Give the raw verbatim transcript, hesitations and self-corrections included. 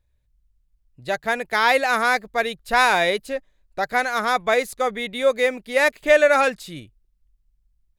जखन काल्हि अहाँक परीक्षा अछि तखन अहाँ बैसि कऽ वीडियो गेम किएक खेल रहल छी?